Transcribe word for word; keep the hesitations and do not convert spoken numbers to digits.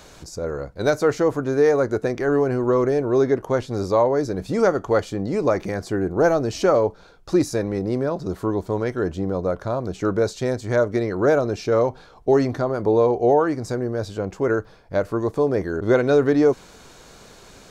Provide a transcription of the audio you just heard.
et cetera. And that's our show for today. I'd like to thank everyone who wrote in. Really good questions as always. And if you have a question you'd like answered and read on the show, please send me an email to the frugal filmmaker at gmail dot com. That's your best chance you have of getting it read on the show. Or you can comment below, or you can send me a message on Twitter at frugal filmmaker. We've got another video.